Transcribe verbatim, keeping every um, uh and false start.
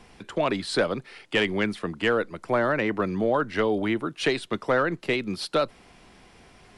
twenty-seven, getting wins from Garrett McLaren, Abron Moore, Joe Weaver, Chase McLaren, Caden Stutz.